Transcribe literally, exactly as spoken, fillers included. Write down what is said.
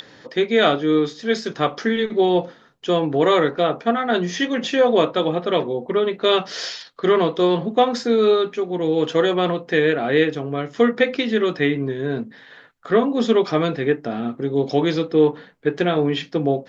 되게 아주 스트레스 다 풀리고 좀 뭐라 그럴까 편안한 휴식을 취하고 왔다고 하더라고. 그러니까 그런 어떤 호캉스 쪽으로 저렴한 호텔 아예 정말 풀 패키지로 돼 있는 그런 곳으로 가면 되겠다. 그리고 거기서 또 베트남 음식도 먹고